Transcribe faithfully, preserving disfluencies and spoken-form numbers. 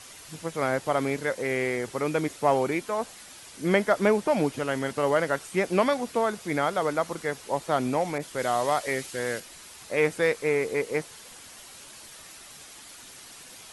Esos personajes para mí eh, fueron de mis favoritos. Me, me gustó mucho el anime, te lo voy a negar. No me gustó el final, la verdad, porque, o sea, no me esperaba ese, ese, eh, eh, ese